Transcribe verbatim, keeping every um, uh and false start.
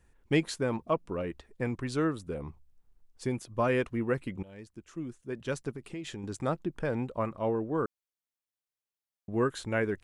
makes them upright, and preserves them, since by it we recognize the truth that justification does not depend on our works. Works neither